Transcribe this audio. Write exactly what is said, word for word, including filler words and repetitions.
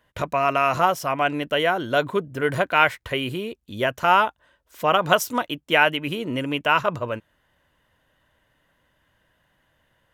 ठपालाः सामान्यतया लघुदृढकाष्ठैः यथा फरभस्म इत्यादिभिः निर्मिताः भवन्ति।